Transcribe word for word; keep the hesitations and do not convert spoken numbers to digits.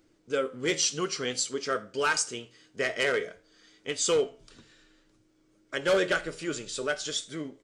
the rich nutrients which are blasting that area. And so I know it got confusing, so let's just do